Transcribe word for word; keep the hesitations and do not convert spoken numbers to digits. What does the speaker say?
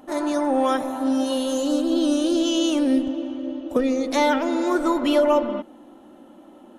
الرحيم قل أعوذ برب